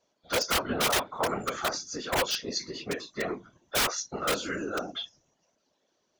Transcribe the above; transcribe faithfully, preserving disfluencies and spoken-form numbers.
Das Dubliner Abkommen befasst sich ausschließlich mit dem ersten Asylland.